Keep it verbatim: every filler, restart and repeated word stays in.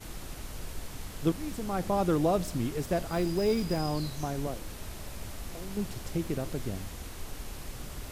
The reason my Father loves me is that I lay down my life, only to take it up again.